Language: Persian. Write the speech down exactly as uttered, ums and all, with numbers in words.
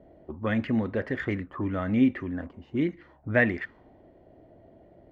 با اینکه مدت خیلی طولانی طول نکشید، ولی